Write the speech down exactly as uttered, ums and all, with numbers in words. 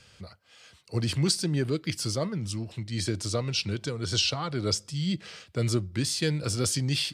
Und ich musste mir wirklich zusammensuchen, diese Zusammenschnitte. Und es ist schade, dass die dann so ein bisschen, also dass sie nicht